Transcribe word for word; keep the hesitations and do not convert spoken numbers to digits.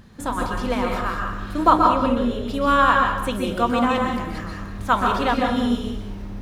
สองอาทิตย์ที่แล้วค่ะเพิ่งบอกพี่วันนี้พี่ว่าสิ่งนี้ก็ไม่ได้เหมือนกันค่ะสองอาทิตย์ที่แล้วพี่